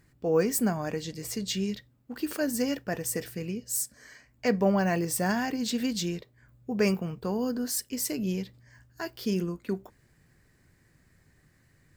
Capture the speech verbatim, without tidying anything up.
pois, na hora de decidir o que fazer para ser feliz, é bom analisar e dividir o bem com todos e seguir aquilo que o